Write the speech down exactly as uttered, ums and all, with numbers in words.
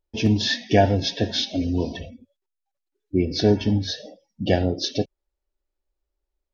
Insurgents gathered sticks and wood. The insurgents gathered sticks